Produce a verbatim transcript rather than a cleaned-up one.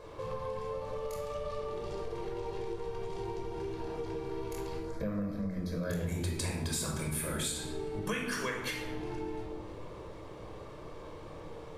I need to tend to something first. Be quick!